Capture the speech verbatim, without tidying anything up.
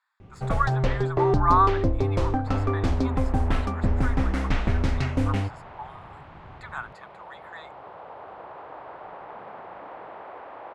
The stories and views of Uncle Rob and anyone participating in these forums are strictly for entertainment purposes only. Do not attempt to recreate